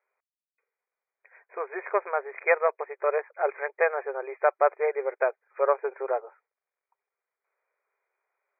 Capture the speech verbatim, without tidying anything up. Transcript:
Sus discos más de izquierda opositores al Frente Nacionalista Patria y Libertad fueron censurados.